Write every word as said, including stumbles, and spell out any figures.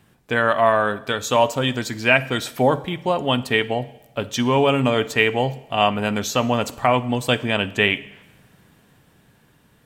There are there. So I'll tell you, there's exactly there's four people at one table, a duo at another table, um, and then there's someone that's probably most likely on a date.